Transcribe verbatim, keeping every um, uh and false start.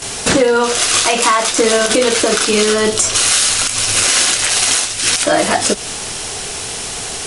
to. I had to. He looks so cute. So I had to.